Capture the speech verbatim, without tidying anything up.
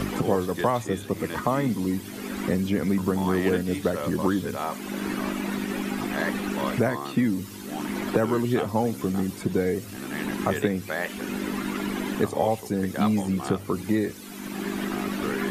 part of the process, but to kindly and gently bring your awareness back to your breathing. That cue, that really hit home for me today. I think it's often easy to forget